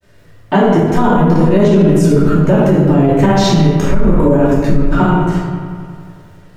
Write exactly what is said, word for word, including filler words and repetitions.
At the time, the measurements were conducted by attaching a thermograph to a pump.